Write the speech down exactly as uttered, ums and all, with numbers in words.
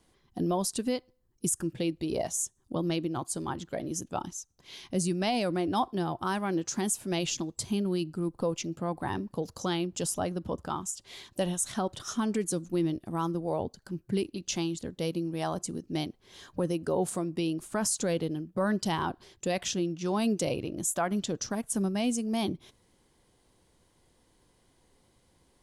And most of it is complete B S. Well, maybe not so much Granny's advice. As you may or may not know, I run a transformational ten-week group coaching program called Claim, just like the podcast, that has helped hundreds of women around the world completely change their dating reality with men, where they go from being frustrated and burnt out to actually enjoying dating and starting to attract some amazing men.